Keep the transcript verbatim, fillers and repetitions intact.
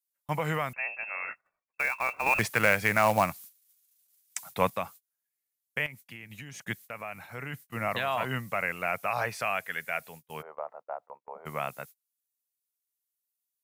Onpa hyvä. Pistelee siinä oman tuota, penkkiin jyskyttävän ryppynarunsa ympärillä, että ai saakeli, tää tuntuu hyvältä, tää tuntuu hyvältä.